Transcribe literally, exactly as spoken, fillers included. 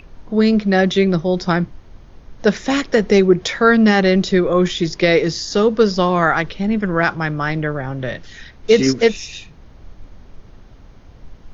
wink, nudging the whole time. The fact that they would turn that into, oh, she's gay, is so bizarre. I can't even wrap my mind around it. It's she, it's.